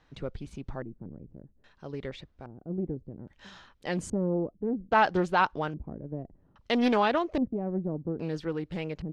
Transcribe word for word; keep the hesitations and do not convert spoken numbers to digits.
to a P C party fundraiser, a leadership, uh, a leaders dinner. And so there's that, there's that one part of it. And, you know, I don't think the average Albertan is really paying attention